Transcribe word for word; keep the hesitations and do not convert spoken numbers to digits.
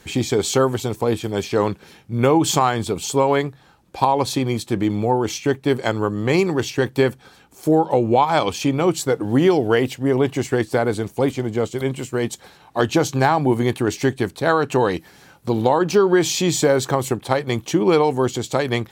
She says service inflation has shown no signs of slowing. Policy needs to be more restrictive and remain restrictive for a while. She notes that real rates, real interest rates, that is inflation-adjusted interest rates, are just now moving into restrictive territory. The larger risk, she says, comes from tightening too little versus tightening